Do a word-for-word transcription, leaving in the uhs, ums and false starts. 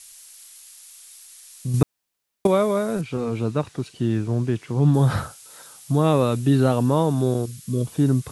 Bah, ouais, ouais, je j'adore tout ce qui est zombie, tu vois? Moi moi, heu, bizarrement, mon mon film